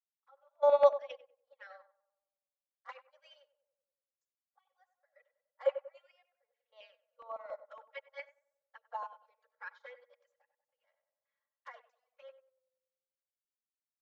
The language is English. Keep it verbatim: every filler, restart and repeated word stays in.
on the whole, like, you know, I really, I really appreciate your openness about your depression and discussing it. I do think